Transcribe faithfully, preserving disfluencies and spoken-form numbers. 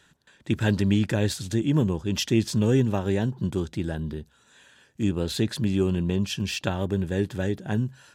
Die Pandemie geisterte immer noch in stets neuen Varianten durch die Lande. Über sechs Millionen Menschen starben weltweit an